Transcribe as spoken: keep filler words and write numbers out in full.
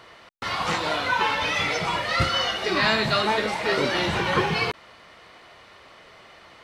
Genelde çalışırız.